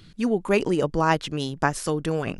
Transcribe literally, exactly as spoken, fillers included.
You will greatly oblige me by so doing.